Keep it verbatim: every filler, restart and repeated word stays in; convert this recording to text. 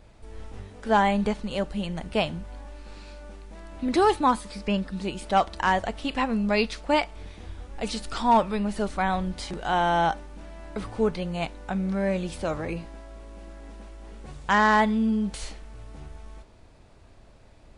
because I am definitely L P in that game. Majora's Mask is being completely stopped as I keep having rage quit. I just can't bring myself around to uh, recording it. I'm really sorry. And